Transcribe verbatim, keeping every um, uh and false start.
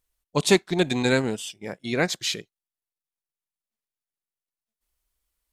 O tek günde dinlenemiyorsun ya. İğrenç bir şey.